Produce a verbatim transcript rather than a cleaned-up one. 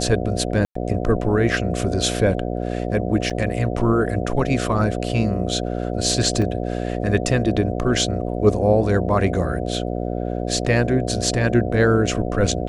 months had been spent in preparation for this fete, at which an emperor and twenty-five kings assisted and attended in person with all their bodyguards. Standards and standard bearers were present,